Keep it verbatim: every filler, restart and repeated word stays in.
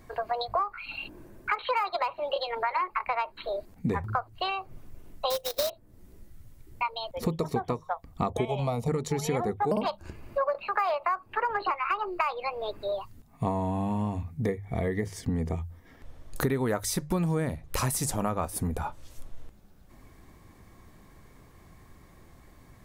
부분이고, 확실하게 말씀드리는 거는 아까 같이 네. 닭껍질, 베이비립, 그다음에 소떡소떡. 아, 그것만 네. 새로 출시가 됐고, 요거 추가해서 프로모션을 하겠다 이런 얘기예요. 아, 네, 알겠습니다. 그리고 약 십 분 후에 다시 전화가 왔습니다.